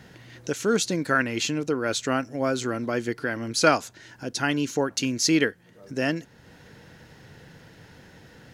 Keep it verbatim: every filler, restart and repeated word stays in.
The first incarnation of the restaurant was run by Vikram himself, a tiny fourteen-seater. Then